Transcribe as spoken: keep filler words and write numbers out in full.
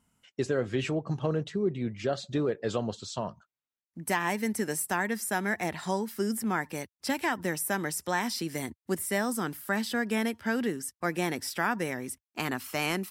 Is there a visual component too, or do you just do it as almost a song? Dive into the start of summer at Whole Foods Market. Check out their Summer Splash event with sales on fresh organic produce, organic strawberries, and a fan